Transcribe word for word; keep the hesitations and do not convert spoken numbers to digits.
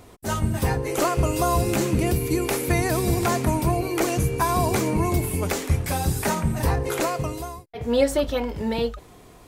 Clap along if you feel like a room without a roof. Because I'm happy. Clap along. Like music can make